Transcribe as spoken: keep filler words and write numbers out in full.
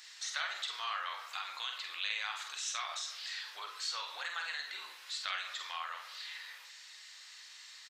Starting tomorrow, I'm going to lay off the sauce. So what am I going to do starting tomorrow?